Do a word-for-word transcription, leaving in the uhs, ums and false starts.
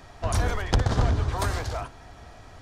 Enemies inside the perimeter.